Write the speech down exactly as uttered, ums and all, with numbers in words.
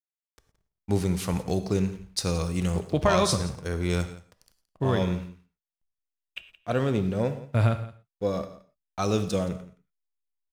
moving from Oakland to, you know, what part Boston of Oakland area. Where um, I don't really know, uh-huh. but I lived on